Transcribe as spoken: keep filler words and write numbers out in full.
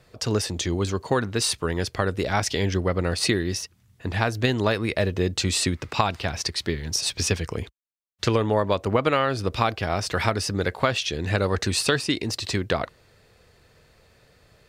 to listen to was recorded this spring as part of the Ask Andrew webinar series and has been lightly edited to suit the podcast experience specifically. To learn more about the webinars, the podcast, or how to submit a question, head over to cersei institute dot com.